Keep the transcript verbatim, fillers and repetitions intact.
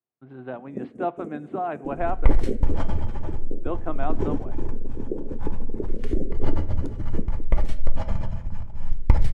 is that when you stuff them inside, what happens? They'll come out some way.